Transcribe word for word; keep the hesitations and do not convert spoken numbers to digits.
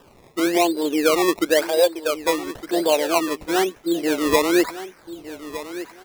ایمان بازیگرانی که در حیات داشتن میتونن دارن میتونن این بازیگرانی